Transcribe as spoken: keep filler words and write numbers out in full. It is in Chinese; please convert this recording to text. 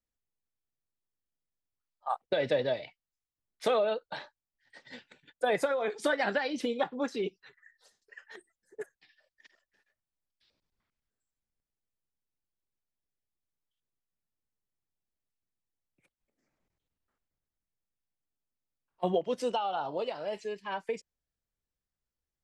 啊，对对对，所以我就对，所以我说养在一起应该不行。啊，我不知道啦，我养那只它非常